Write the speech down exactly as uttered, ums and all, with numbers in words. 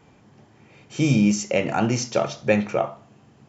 he is an undischarged bankrupt